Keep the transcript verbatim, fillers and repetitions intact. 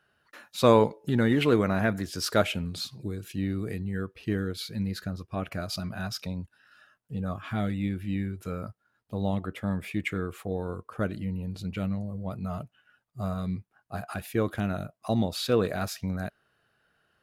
So, you know, usually when I have these discussions with you and your peers in these kinds of podcasts, I'm asking, you know, how you view the the longer term future for credit unions in general and whatnot. Um, I, I feel kind of almost silly asking that